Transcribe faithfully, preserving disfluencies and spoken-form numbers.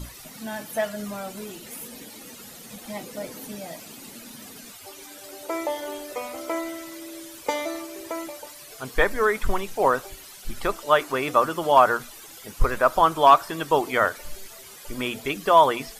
Not seven more weeks. You can't quite see it. On February twenty-fourth, he took Lightwave out of the water and put it up on blocks in the boatyard. He made big dollies